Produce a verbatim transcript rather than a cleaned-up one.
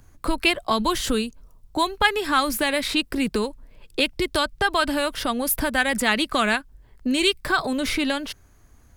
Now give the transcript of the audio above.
লেখকের অবশ্যই company house দ্বারা স্বীকৃত একটি তত্ত্বাবধায়ক সংস্থা দ্বারা জারি করা নিরীক্ষা অনুশীলন